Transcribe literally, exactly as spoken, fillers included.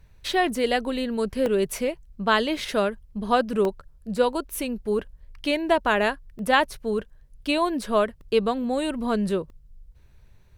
ওড়িশার জেলাগুলির মধ্যে রয়েছে বালেশ্বর, ভদ্রক, জগৎসিংপুর, কেন্দাপাড়া, জাজপুর, কেওনঝড় এবং ময়ূরভঞ্জ।